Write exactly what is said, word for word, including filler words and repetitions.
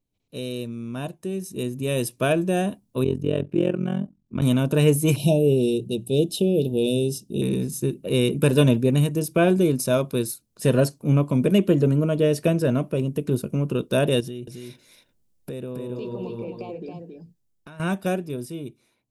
Eh, martes es día de espalda, hoy es día de pierna, mañana otra vez es día de, de pecho, el jueves es, eh, perdón, el viernes es de espalda y el sábado pues cerras uno con pierna y pues el domingo uno ya descansa, ¿no? Pues hay gente que usa como trotar y así, Sí, como que pero... cardio. Ajá, cardio, sí.